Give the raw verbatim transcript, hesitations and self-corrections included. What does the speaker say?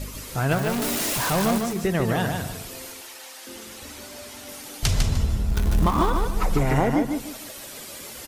I don't know. How long has he been around? Mom? Dad?